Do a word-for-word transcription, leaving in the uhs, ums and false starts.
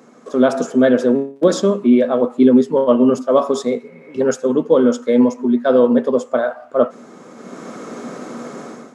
Osteoblastos primarios de hueso y hago aquí lo mismo, algunos trabajos de nuestro grupo en los que hemos publicado métodos para, para